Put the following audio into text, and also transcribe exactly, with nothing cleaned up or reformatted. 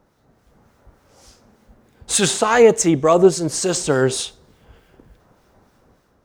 Society, brothers and sisters,